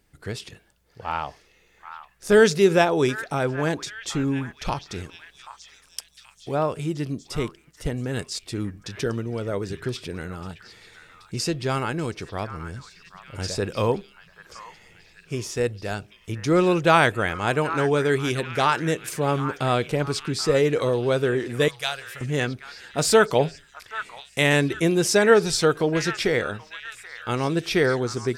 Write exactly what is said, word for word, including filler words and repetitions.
a Christian. Wow. Thursday of that week, I went to talk to him. Well, he didn't take ten minutes to determine whether I was a Christian or not. He said, John, I know what your problem is. I said, oh? He said, uh, he drew a little diagram. I don't know whether he had gotten it from uh, Campus Crusade or whether they got it from him. A circle. And in the center of the circle was a chair. And on the chair was a big